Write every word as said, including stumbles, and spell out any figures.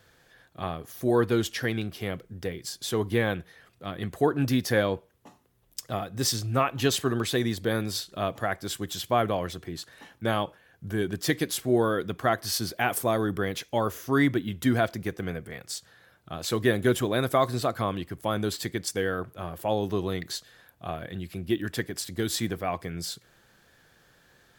uh, for those training camp dates. So again, uh, important detail. Uh, this is not just for the Mercedes-Benz uh, practice, which is five dollars a piece. Now, the, the tickets for the practices at Flowery Branch are free, but you do have to get them in advance. Uh, so again, go to Atlanta Falcons dot com. You can find those tickets there. Uh, follow the links, uh, and you can get your tickets to go see the Falcons.